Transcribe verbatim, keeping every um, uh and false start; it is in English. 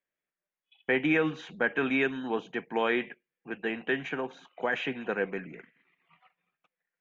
Padial's battalion was deployed with the intention of quashing the rebellion.